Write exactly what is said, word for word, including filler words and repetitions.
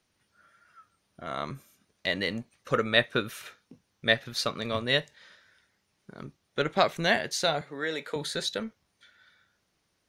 um, and then put a map of map of something on there. Um, but apart from that, it's a really cool system.